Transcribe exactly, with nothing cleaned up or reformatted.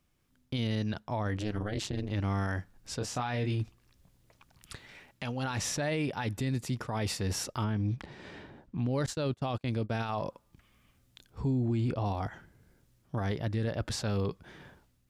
in our generation, in our society. And when I say identity crisis, I'm more so talking about who we are, right? I did an episode